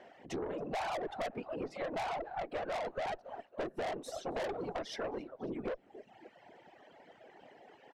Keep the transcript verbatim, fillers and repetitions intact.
doing now, which might be easier now. I get all that. But then slowly but surely, when you get